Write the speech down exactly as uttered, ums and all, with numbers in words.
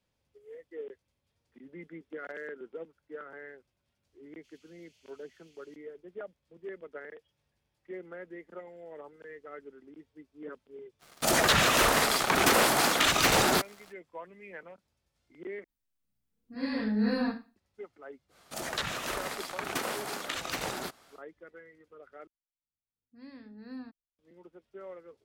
है कि जीडीपी क्या है, रिजर्व्स क्या है, ये कितनी प्रोडक्शन बढ़ी है। देखिए आप मुझे बताएं कि मैं देख रहा हूँ और हमने एक आज रिलीज भी की अपनी की जो इकोनॉमी है ना, ये पे फ्लाई फ्लाई कर रहे हैं, ये मेरा ख्याल नहीं उड़ सकते और अगर